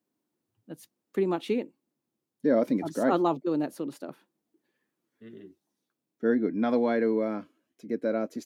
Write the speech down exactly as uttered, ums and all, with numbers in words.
that's pretty much it. Yeah, I think it's I, great. I love doing that sort of stuff. Mm-hmm. Very good. Another way to uh, to get that artistic